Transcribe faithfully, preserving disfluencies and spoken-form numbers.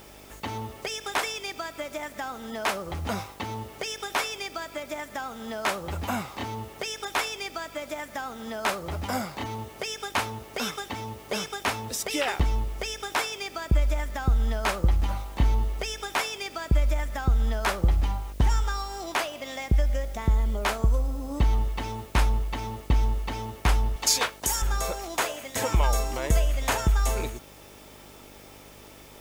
People see me, but they just don't know. People see me, but they just don't know. People see me, but they just don't know. People, people, people, people, people see me, but they just don't know. People see me, but they just don't know. Come on, baby, let the good time roll. Come on, baby, come on, man.